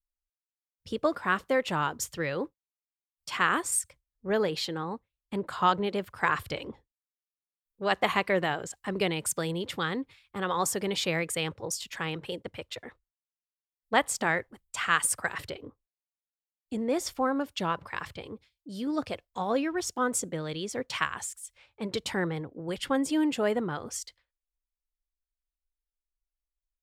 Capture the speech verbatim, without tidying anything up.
People craft their jobs through task, relational, and cognitive crafting. What the heck are those? I'm going to explain each one, and I'm also going to share examples to try and paint the picture. Let's start with task crafting. In this form of job crafting, you look at all your responsibilities or tasks and determine which ones you enjoy the most,